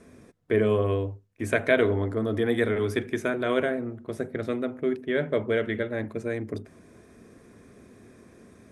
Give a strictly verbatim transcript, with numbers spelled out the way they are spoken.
Pero quizás, claro, como que uno tiene que reducir quizás la hora en cosas que no son tan productivas para poder aplicarlas en cosas importantes.